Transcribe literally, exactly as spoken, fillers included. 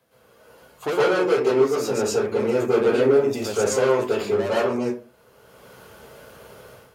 Fueron detenidos en las cercanías de Bremen disfrazados de gendarmes